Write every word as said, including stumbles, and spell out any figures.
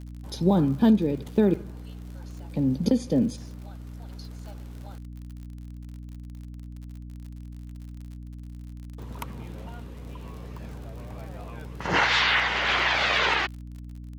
one hundred thirty second distance.